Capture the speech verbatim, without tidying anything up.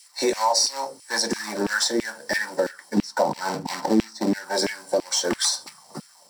He also visited the University of Edinburgh in Scotland and completed senior visiting fellowships.